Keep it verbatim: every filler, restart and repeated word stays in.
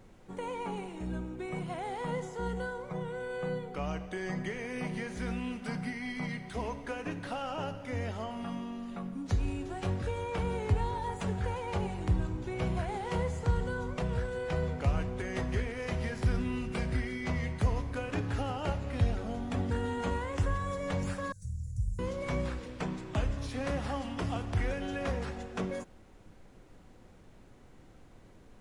लंबी है सनम, काटेंगे ये जिंदगी ठोकर खा के हम, जीवन के रास्ते लंबी है सनम, काटेंगे ये जिंदगी ठोकर खा के हम, अच्छे हम अकेले।